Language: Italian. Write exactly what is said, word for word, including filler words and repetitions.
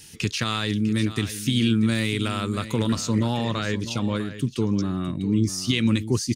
che c'ha in mente il film e la, la colonna sonora e diciamo è tutto un, un insieme, un ecosistema